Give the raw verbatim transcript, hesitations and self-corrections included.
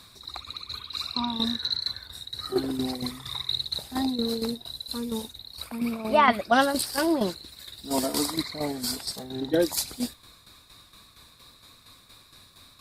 Yeah, one of them stung me. No, that was the time. So you guys.